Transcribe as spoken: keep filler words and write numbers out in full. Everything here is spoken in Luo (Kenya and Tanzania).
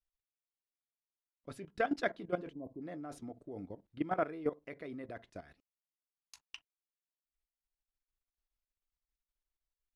Osiptal cha kidonjo to nyaka ine nas mokwongo, gi mar ariyo eka ine daktari.